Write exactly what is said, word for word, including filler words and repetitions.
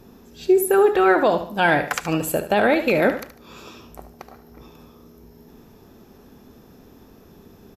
She's so adorable. All right, so I'm gonna set that right here.